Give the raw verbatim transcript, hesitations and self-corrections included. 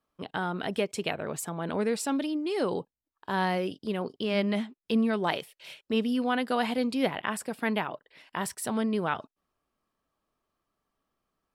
um, a get together with someone, or there's somebody new, uh, you know, in, in your life. Maybe you want to go ahead and do that. Ask a friend out, ask someone new out.